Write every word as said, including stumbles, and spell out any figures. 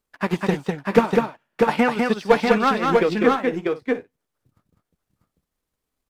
I get there. I, get there. I got God. God, I handle the situation right. He goes, good. He goes, good.